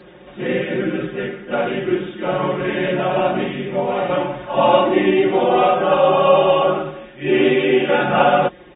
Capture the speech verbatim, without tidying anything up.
Amigo Adam, amigo Adam,